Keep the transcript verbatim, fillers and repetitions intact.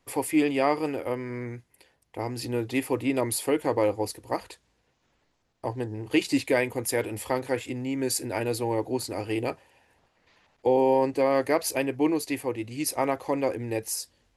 vor vielen Jahren, ähm, da haben sie eine D V D namens Völkerball rausgebracht. Auch mit einem richtig geilen Konzert in Frankreich, in Nimes, in einer so einer großen Arena. Und da gab es eine Bonus-D V D, die hieß Anaconda im Netz.